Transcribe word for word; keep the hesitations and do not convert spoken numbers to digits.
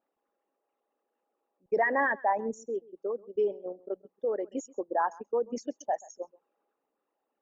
Granata in seguito divenne un produttore discografico di successo.